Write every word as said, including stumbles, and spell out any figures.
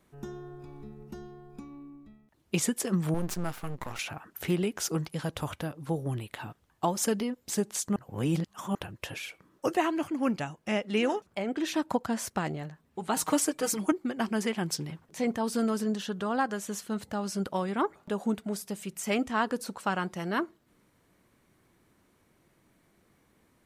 Ich sitze im Wohnzimmer von Goscha, Felix und ihrer Tochter Veronika. Außerdem sitzt noch Noel am Tisch. Und wir haben noch einen Hund da. Äh, Leo? Englischer Cocker Spaniel. Und was kostet das, einen Hund mit nach Neuseeland zu nehmen? zehntausend neuseeländische Dollar, das ist fünftausend Euro. Der Hund musste für zehn Tage zur Quarantäne.